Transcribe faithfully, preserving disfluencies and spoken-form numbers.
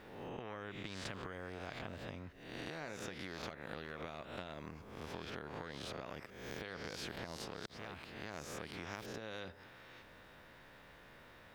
or being temporary, that kind of thing. Yeah, it's like you were talking earlier about, um, before we started recording, just about like therapists or counselors. Like, yeah, it's like you have to